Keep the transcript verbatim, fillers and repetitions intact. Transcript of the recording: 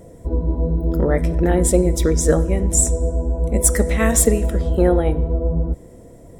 recognizing its resilience, its capacity for healing,